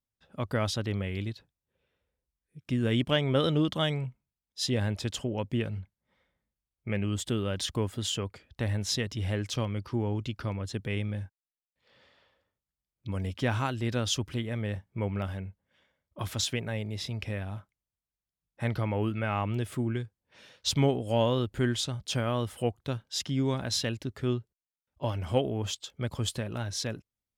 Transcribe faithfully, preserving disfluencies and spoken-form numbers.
og gør sig det mageligt. Gider I bringe maden ud, drengen? Siger han til Tro og Birn, men udstøder et skuffet suk, da han ser de halvtomme kurve, de kommer tilbage med. Mon ikke jeg har lidt at supplere med, mumler han, og forsvinder ind i sin kærre. Han kommer ud med armene fulde. Små røgede pølser, tørrede frugter, skiver af saltet kød og en hård ost med krystaller af salt.